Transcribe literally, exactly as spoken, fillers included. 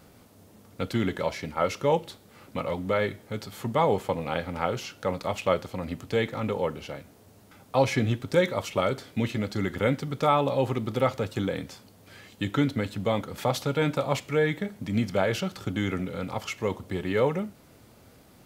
Natuurlijk als je een huis koopt, maar ook bij het verbouwen van een eigen huis kan het afsluiten van een hypotheek aan de orde zijn. Als je een hypotheek afsluit, moet je natuurlijk rente betalen over het bedrag dat je leent. Je kunt met je bank een vaste rente afspreken die niet wijzigt gedurende een afgesproken periode.